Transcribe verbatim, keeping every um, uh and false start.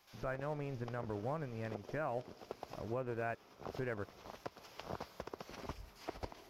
by no means a number one in the N H L. Uh, whether that could ever